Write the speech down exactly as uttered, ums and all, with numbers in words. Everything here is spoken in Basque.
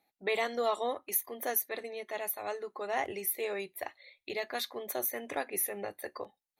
Beranduago, hizkuntza ezberdinetara zabalduko da lizeo hitza, irakaskuntza zentroak izendatzeko.